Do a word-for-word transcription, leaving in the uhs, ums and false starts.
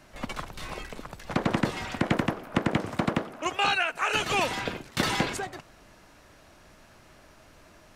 رمانة اتحركوا!